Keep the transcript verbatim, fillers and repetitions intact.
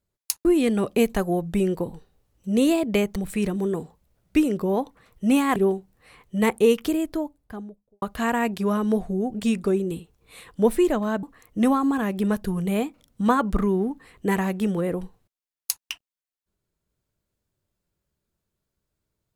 Ngui ĩno ĩtagwo Bingo. Nĩ yendete mũbira mũno. Bingo nĩ yarĩrwo na ĩkĩrĩtwo kamũkwa ka rangi wa mũhu ngingo-inĩ. Mũbira wa nĩ wa marangi matune, ma blue na rangi mwerũ.